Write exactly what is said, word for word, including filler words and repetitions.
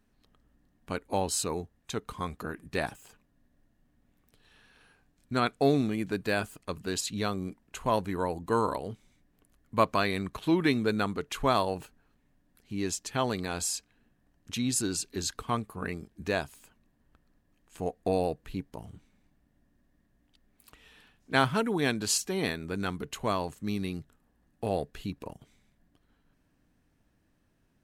but also to conquer death. Not only the death of this young twelve-year-old girl, but by including the number twelve, he is telling us Jesus is conquering death for all people. Now, how do we understand the number twelve meaning all people?